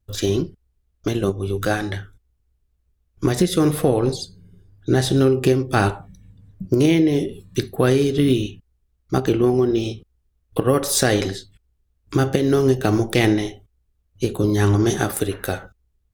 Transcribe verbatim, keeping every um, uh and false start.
cing me lobo Uganda. Murchison Falls National Game Park ngene pi kwayi rii ma kilwongo ni roadsiles ma pe nonge kamukene i kunyango me Afrika.